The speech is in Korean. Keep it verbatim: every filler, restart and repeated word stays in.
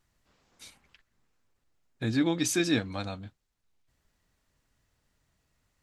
돼지고기 쓰지 웬만하면.